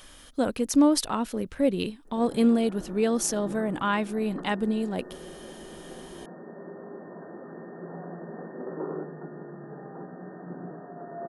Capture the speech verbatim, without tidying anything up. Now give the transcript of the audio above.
Look, it's most awfully pretty, all inlaid with real silver and ivory and ebony like...